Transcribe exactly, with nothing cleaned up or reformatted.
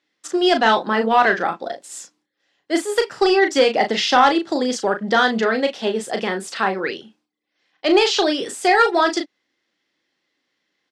Ask me about my water droplets. This is a clear dig at the shoddy police work done during the case against Tyre. Initially, Sarah wanted